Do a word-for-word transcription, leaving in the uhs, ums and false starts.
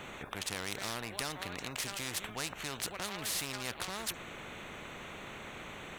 Secretary Arnie Duncan introduced Wakefield's own senior class